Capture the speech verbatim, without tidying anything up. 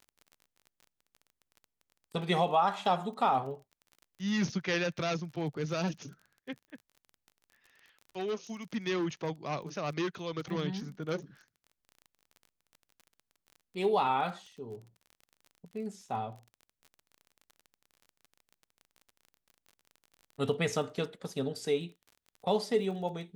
Você podia roubar a chave do carro. Isso, que aí ele atrasa um pouco, exato. Ou eu furo o pneu, tipo, sei lá, meio quilômetro uhum. antes, entendeu? Eu acho... Vou pensar... Eu tô pensando que, eu, tipo assim, eu não sei qual seria um momento